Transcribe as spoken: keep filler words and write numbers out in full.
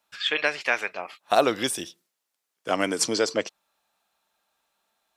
Schön, dass ich da sein darf. Hallo, grüß dich. Damian, jetzt muss ich erstmal